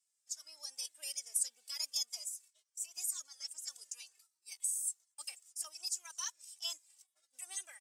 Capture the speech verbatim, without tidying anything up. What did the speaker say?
told me when they created it, so you gotta get this. See, this is how Maleficent would drink. Yes. Okay, so we need to wrap up, and remember,